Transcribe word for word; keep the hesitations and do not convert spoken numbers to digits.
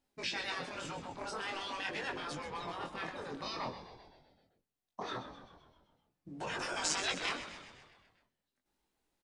Şeriatımız, hukukumuzun aynı olmayabilir. Bazı uygulamalar farklıdır. Doğru. Burada özellikle